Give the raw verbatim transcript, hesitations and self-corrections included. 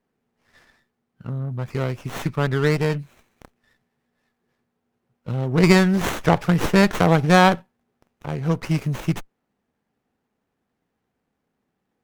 Um, I feel like he's super underrated. Uh, Wiggins, drop twenty-six. I like that. I hope he can keep